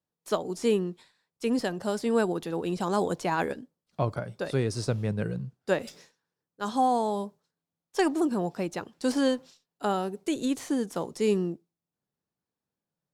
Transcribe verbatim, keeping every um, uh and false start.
走进精神科是因为我觉得我影响到我的家人。 OK， 对，所以也是身边的人。对，然后这个部分可能我可以讲，就是呃，第一次走进